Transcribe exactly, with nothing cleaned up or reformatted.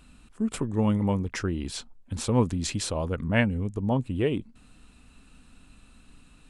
Fruits were growing among the trees, and some of these he saw that Manu the monkey ate.